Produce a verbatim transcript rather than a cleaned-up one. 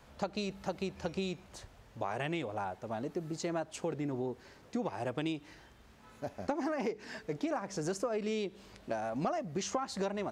थकित थकित थकित भएर नै होला तपाईँले त्यो विषयमा छोडिदिनु भयो त्यो भएर पनि तपाईँलाई के लाग्छ जस्तो अहिले मलाई विश्वास गर्ने